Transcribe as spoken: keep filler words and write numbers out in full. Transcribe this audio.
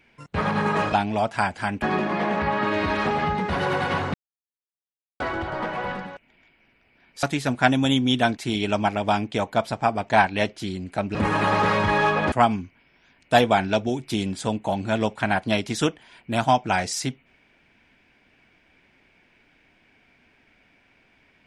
冷攞下炭สถิติสำคัญในมื้อนี้มีดังที่ระมัดระวังเกี่ยวกับสภาพอากาศและจีนกําลังทรัมป์ไต้หวันระบุจีนส่งกองเรือรบขนาดใหญ่ที่สุดในรอบหลายสิบ